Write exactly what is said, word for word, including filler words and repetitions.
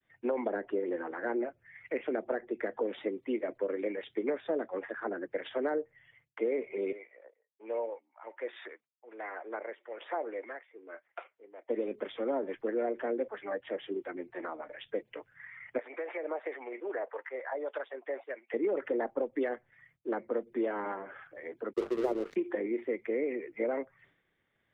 nombra a quien le da la gana. Es una práctica consentida por Elena Espinosa, la concejala de personal, que eh, no, aunque es la, la responsable máxima en materia de personal después del alcalde, pues no ha hecho absolutamente nada al respecto. La sentencia además es muy dura porque hay otra sentencia anterior que la propia la propia eh, propio juzgado cita y dice que llevan